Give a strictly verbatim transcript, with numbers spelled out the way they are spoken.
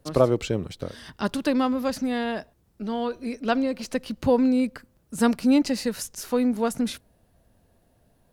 Sprawiał przyjemność, tak. A tutaj mamy właśnie, no dla mnie jakiś taki pomnik zamknięcia się w swoim własnym